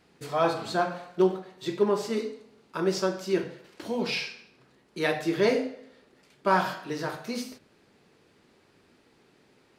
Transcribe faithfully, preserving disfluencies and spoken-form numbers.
phrases, tout ça. Donc j'ai commencé à me sentir proche et attiré par les artistes